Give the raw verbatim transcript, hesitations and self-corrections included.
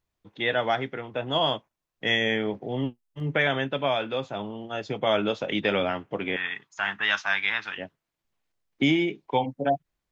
quiera vas y preguntas, no, eh, un, un pegamento para baldosa, un adhesivo para baldosa, y te lo dan, porque esa gente ya sabe qué es eso ya. Y compra.